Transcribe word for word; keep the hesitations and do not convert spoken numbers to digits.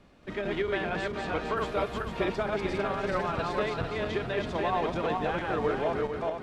U M S, but first up, Kentucky, South Carolina State, Jim Nation, along with Billy Decker, we're